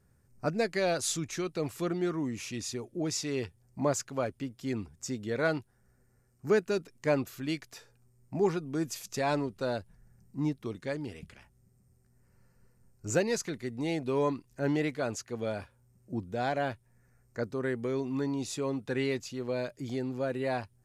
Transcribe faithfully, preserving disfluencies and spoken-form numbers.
Однако с учетом формирующейся оси Москва-Пекин-Тегеран в этот конфликт может быть втянута не только Америка. За несколько дней до американского удара, который был нанесен третьего января,